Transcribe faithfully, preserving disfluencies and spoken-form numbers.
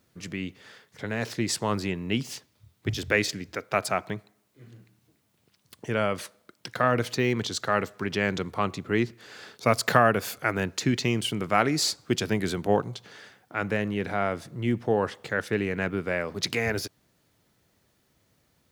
which would be Llanelli, Swansea and Neath, which is basically that that's happening. Mm-hmm. You'd have the Cardiff team, which is Cardiff, Bridgend and Pontypridd. So that's Cardiff, and then two teams from the Valleys, which I think is important. And then you'd have Newport, Caerphilly and Ebbw Vale, which again is